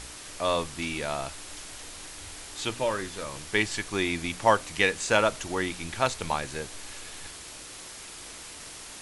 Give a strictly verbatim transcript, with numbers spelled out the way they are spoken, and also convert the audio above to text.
of the uh, Safari Zone. Basically, the part to get it set up to where you can customize it.